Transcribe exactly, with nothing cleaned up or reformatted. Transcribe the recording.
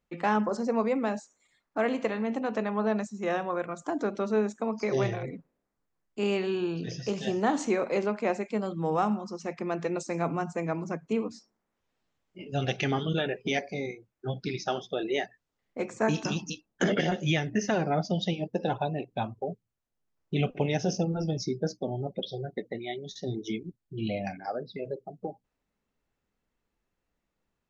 campos, hacemos bien más. Ahora literalmente no tenemos la necesidad de movernos tanto, entonces es como que, bueno, Sí, el, el, eso el sí. gimnasio es lo que hace que nos movamos, o sea, que manten- nos tenga- mantengamos activos. Donde quemamos la energía que no utilizamos todo el día. Exacto. Y, y, y, y antes agarrabas a un señor que trabajaba en el campo y lo ponías a hacer unas vencitas con una persona que tenía años en el gym y le ganaba el señor de campo.